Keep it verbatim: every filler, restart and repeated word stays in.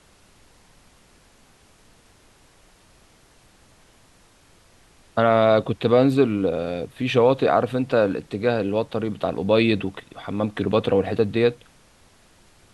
انا كنت بنزل آه، في شواطئ، عارف انت الاتجاه اللي هو الطريق بتاع الابيض وك- وحمام كليوباترا والحتت ديت.